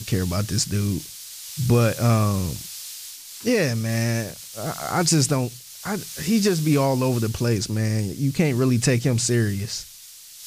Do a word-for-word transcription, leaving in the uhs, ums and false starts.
care about this dude. But um, yeah, man, I, I just don't. I, he just be all over the place, man. You can't really take him serious.